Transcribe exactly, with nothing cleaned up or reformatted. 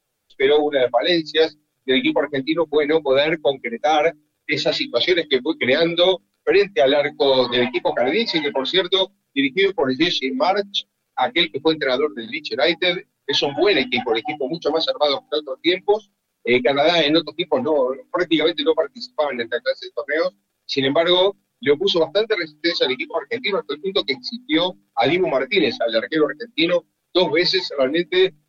pero una de las falencias del equipo argentino fue no poder concretar esas situaciones que fue creando frente al arco del equipo canadiense, que por cierto, dirigido por Jesse Marsch, aquel que fue entrenador del Leeds United, es un buen equipo, un equipo mucho más armado que en otros tiempos. Eh, Canadá en otros tiempos no, prácticamente no participaba en esta clase de torneos, sin embargo, le opuso bastante resistencia al equipo argentino, hasta el punto que exigió a Dibu Martínez, al arquero argentino, dos veces realmente